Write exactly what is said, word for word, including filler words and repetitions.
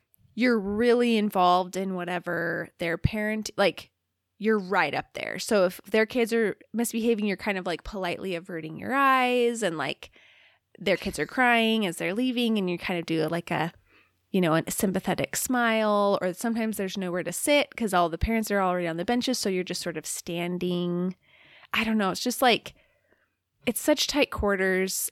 you're really involved in whatever their parent, like you're right up there. So if their kids are misbehaving, you're kind of like politely averting your eyes, and like their kids are crying as they're leaving, and you kind of do like a, you know, a sympathetic smile, or sometimes there's nowhere to sit because all the parents are already on the benches. So you're just sort of standing. I don't know. It's just like, it's such tight quarters.